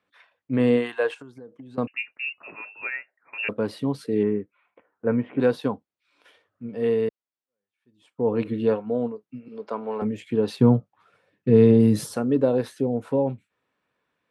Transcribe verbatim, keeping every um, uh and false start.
Mais la chose la plus imp ma passion, c'est la musculation. Mais je fais du sport régulièrement, not notamment la musculation et ça m'aide à rester en forme